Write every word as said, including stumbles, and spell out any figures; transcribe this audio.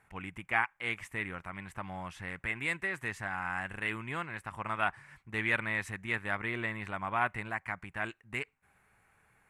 política exterior. También estamos eh, pendientes de esa reunión en esta jornada de viernes diez de abril en Islamabad, en la capital de